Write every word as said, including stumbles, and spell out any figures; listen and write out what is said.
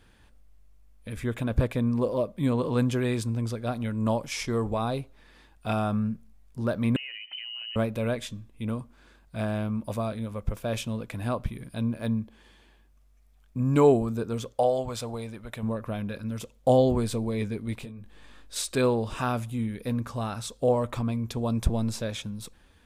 if you're kind of picking little, you know, little injuries and things like that, and you're not sure why, um, let me know the right direction, you know, um, of a you know of a professional that can help you, and and know that there's always a way that we can work around it, and there's always a way that we can still have you in class or coming to one-to-one sessions.